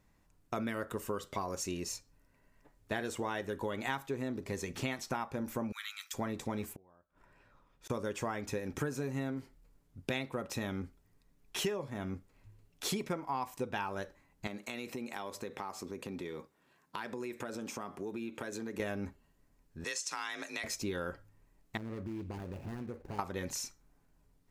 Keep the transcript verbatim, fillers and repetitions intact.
America First policies. That is why they're going after him, because they can't stop him from winning in twenty twenty-four. So they're trying to imprison him, bankrupt him, kill him, keep him off the ballot, and anything else they possibly can do. I believe President Trump will be president again this time next year, and it'll be by the hand of Providence.